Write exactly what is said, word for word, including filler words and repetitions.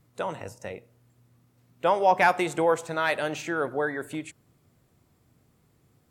don't hesitate. Don't walk out these doors tonight unsure of where your future is.